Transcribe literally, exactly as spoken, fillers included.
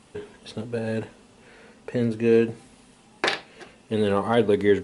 It's not bad. Pin's good. And then our idler gear's